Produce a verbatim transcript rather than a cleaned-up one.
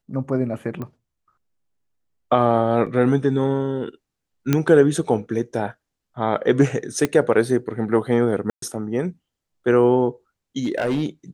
no pueden hacerlo. Ah, realmente no, nunca la he visto completa. Ah, he ve- sé que aparece, por ejemplo, Eugenio Derbez también, pero y ahí